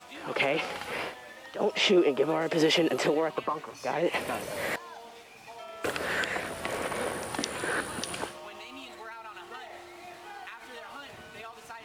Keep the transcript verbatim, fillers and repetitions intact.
Okay? Don't shoot and give them our position until we're at the bunker. Got it? Got it.